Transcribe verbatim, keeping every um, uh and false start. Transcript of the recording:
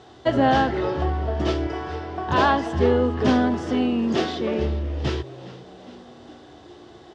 Up, I still can't seem to shake.